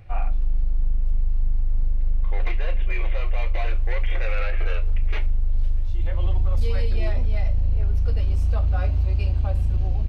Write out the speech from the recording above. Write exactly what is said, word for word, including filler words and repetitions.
Five. Copy that. We will send out by box. Have a nice day. Did she have a little bit of slack? Yeah, yeah, yeah, yeah. It was good that you stopped though, because we're getting close to the wall.